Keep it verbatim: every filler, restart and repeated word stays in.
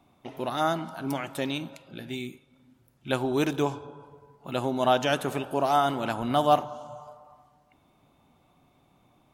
القرآن المعتني الذي له ورده وله مراجعته في القرآن وله النظر